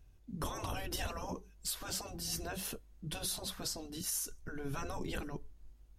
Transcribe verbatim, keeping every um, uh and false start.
Grande Rue d'Irlot, soixante-dix-neuf, deux cent soixante-dix Le Vanneau-Irlot